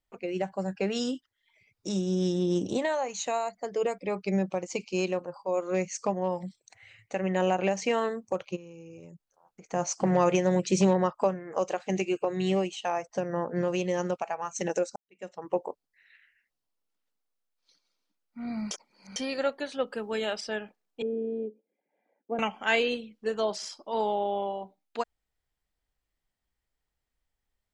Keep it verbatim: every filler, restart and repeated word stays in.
porque vi las cosas que vi. Y, y nada, y ya a esta altura creo que me parece que lo mejor es como terminar la relación, porque te estás como abriendo muchísimo más con otra gente que conmigo y ya esto no, no viene dando para más en otros aspectos tampoco. Mm, Sí, creo que es lo que voy a hacer. Y bueno, hay de dos. O